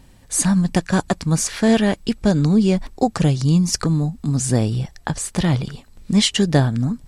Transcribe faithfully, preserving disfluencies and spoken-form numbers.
Саме така атмосфера і панує в Українському музеї Австралії. Нещодавно